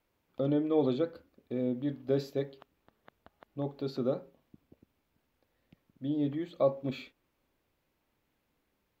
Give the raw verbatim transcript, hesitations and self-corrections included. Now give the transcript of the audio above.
önemli olacak e, bir destek noktası da bin yedi yüz altmış.